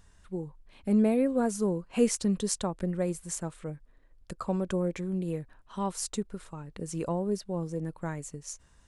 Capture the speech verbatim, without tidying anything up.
war, and Mary Loiseau hastened to stop and raise the sufferer. The Commodore drew near, half stupefied, as he always was in a crisis.